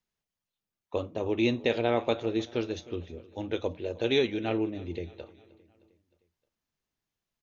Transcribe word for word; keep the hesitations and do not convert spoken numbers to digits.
Con Taburiente graba cuatro discos de estudio, un recopilatorio y un álbum en directo.